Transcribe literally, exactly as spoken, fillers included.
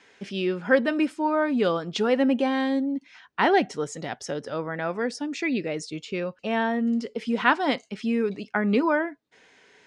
If you've heard them before, you'll enjoy them again. I like to listen to episodes over and over, so I'm sure you guys do too. And if you haven't, if you are newer,